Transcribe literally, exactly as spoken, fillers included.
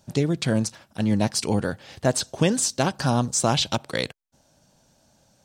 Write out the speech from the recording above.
day returns on your next order. That's quince.com slash upgrade.